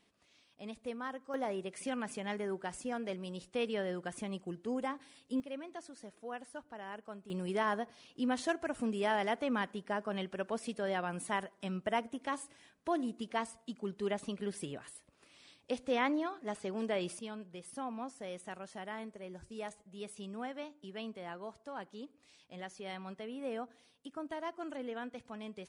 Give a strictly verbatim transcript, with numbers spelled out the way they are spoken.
En este marco, la Dirección Nacional de Educación del Ministerio de Educación y Cultura incrementa sus esfuerzos para dar continuidad y mayor profundidad a la temática con el propósito de avanzar en prácticas, políticas y culturas inclusivas. Este año, la segunda edición de Somos se desarrollará entre los días diecinueve y veinte de agosto aquí, en la ciudad de Montevideo, y contará con relevantes ponentes